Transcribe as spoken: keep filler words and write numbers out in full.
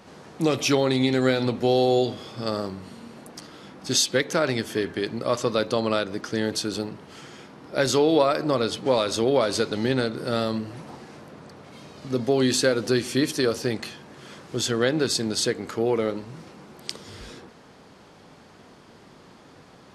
Not joining in around the ball, um, just spectating a fair bit. And I thought they dominated the clearances, and as always, not as well as always at the minute, um, the ball use out of D fifty, I think, was horrendous in the second quarter. And